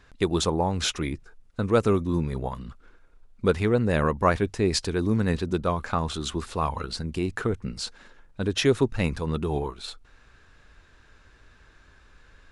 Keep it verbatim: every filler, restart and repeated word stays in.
It was a long street, and rather a gloomy one, but here and there a brighter taste had illuminated the dark houses with flowers and gay curtains, and a cheerful paint on the doors.